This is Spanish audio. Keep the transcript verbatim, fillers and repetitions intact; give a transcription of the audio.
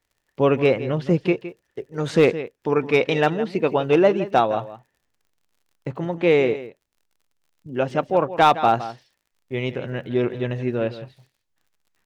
Porque no sé, es que, eh, no sé, porque en la música cuando él la editaba, es como que lo hacía por capas. Yo necesito, no, yo, yo necesito eso.